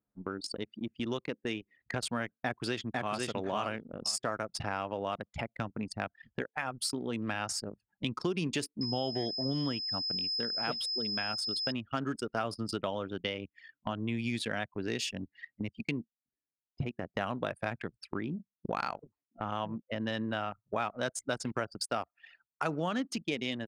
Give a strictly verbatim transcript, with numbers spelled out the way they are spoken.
numbers. If, if you look at the customer acquisition costs that a lot of uh, startups have, a lot of tech companies have, they're absolutely massive, including just mobile-only companies. They're absolutely massive, spending hundreds of thousands of dollars a day on new user acquisition. And if you can take that down by a factor of three, wow. Um, and then, uh, wow, that's that's impressive stuff. I wanted to get in